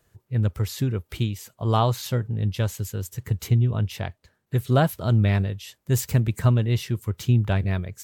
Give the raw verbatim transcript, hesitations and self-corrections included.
in the pursuit of peace allows certain injustices to continue unchecked. If left unmanaged, this can become an issue for team dynamics